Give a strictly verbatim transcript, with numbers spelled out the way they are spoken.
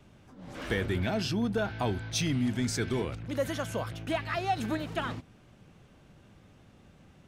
Pedem ajuda ao time vencedor. Me deseja sorte. Pega eles, bonitão!